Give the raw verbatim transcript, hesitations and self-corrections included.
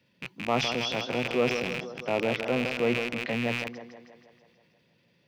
Baso sakratua zen, eta bertan zuhaitz bikainak.